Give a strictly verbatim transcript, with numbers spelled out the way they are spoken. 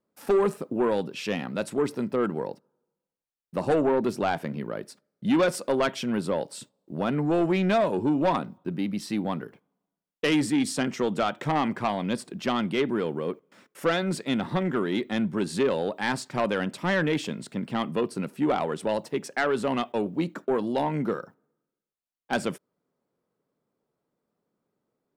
Fourth world sham. That's worse than third world. The whole world is laughing, he writes. U S election results. When will we know who won? The B B C wondered. A Z Central dot com columnist John Gabriel wrote, friends in Hungary and Brazil asked how their entire nations can count votes in a few hours while it takes Arizona a week or longer. As of